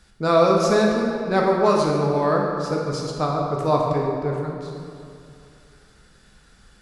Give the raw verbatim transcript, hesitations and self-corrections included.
No, Santa never was in the war, said Missus Todd with lofty indifference.